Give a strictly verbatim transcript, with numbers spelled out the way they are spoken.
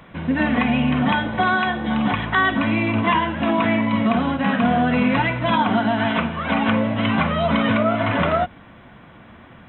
The rain was fun, and we can't wait for the naughty I caught.